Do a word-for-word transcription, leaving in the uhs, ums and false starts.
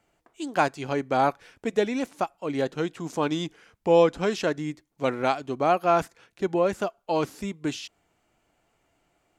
این قطعی‌های برق به دلیل فعالیت‌های طوفانی، بادهای شدید و رعد و برق است که باعث آسیب به